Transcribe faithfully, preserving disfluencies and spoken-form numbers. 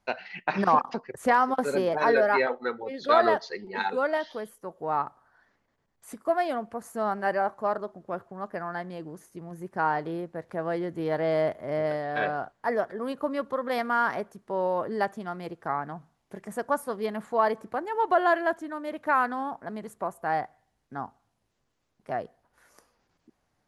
Hai No, fatto siamo capire seri. Allora, sia il un'emozione, un gol, il segnale. gol è questo qua. Siccome io non posso andare d'accordo con qualcuno che non ha i miei gusti musicali, perché voglio dire, Eh, eh, allora, l'unico mio problema è tipo il latinoamericano. Perché se questo viene fuori tipo andiamo a ballare latinoamericano, la mia risposta è no. Ok.